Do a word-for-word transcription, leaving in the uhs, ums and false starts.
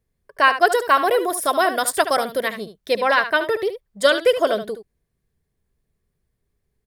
କାଗଜ କାମରେ ମୋ ସମୟ ନଷ୍ଟ କରନ୍ତୁ ନାହିଁ! କେବଳ ଆକାଉଣ୍ଟଟି ଜଲ୍‌ଦି ଖୋଲନ୍ତୁ!